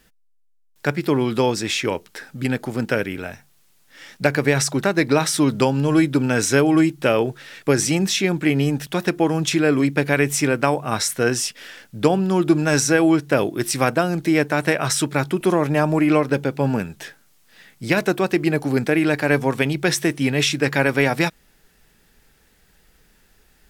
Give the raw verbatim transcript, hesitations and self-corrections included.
Capitolul douăzeci și opt. Binecuvântările. Dacă vei asculta de glasul Domnului Dumnezeului tău, păzind și împlinind toate poruncile Lui pe care ți le dau astăzi, Domnul Dumnezeul tău îți va da întâietate asupra tuturor neamurilor de pe pământ. Iată toate binecuvântările care vor veni peste tine și de care vei avea